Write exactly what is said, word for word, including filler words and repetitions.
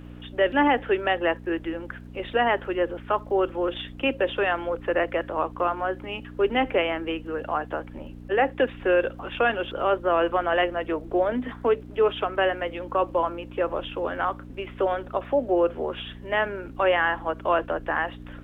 De lehet, hogy meglepődünk, és lehet, hogy ez a szakorvos képes olyan módszereket alkalmazni, hogy ne kelljen végül altatni. Legtöbbször sajnos azzal van a legnagyobb gond, hogy gyorsan belemegyünk abba, amit javasolnak, viszont a fogorvos nem ajánlhat altatást